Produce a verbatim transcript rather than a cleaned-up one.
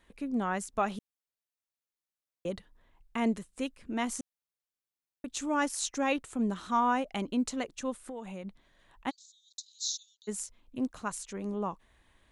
recognized by his head and the thick masses which rise straight from the high and intellectual forehead and in clustering lock.